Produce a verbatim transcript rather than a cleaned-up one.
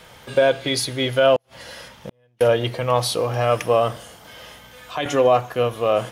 bad P C V valve, and uh, you can also have uh, hydrolock of uh,